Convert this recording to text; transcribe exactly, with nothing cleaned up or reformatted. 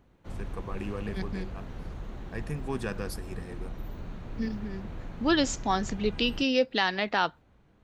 फिर कबाड़ी वाले को हम्म देना। आई थिंक वो ज़्यादा सही रहेगा। हम्म वो रिस्पॉन्सिबिलिटी कि ये प्लानट आप